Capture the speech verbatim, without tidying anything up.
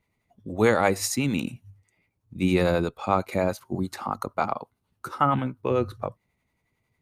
Where I See Me, the uh, the podcast where we talk about comic books, pop